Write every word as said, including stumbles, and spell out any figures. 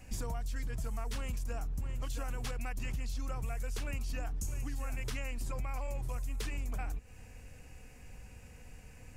So I treat her to my wing stop. I'm trying to whip my dick and shoot off like a slingshot. We run the game, so my whole fucking team hot.